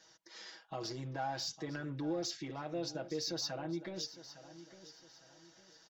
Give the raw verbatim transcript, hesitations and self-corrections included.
Els llindars tenen dues filades de peces ceràmiques